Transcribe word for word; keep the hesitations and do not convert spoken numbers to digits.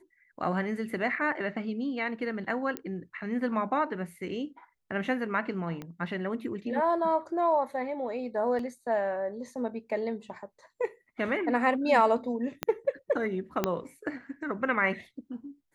او هننزل سباحه، ابقى فهميه يعني كده من الاول ان هننزل مع بعض، بس ايه، انا مش هنزل معاكي الميه، عشان لو انتي قلتي له لا انا اقنعه وافهمه، ايه ده، هو لسه لسه ما بيتكلمش حتى. كمان. انا هرميه على طول. طيب خلاص. ربنا معاكي.